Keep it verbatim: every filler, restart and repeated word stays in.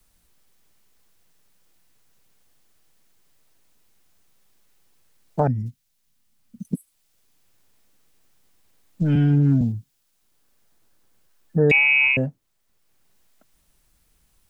はい。うーん。えー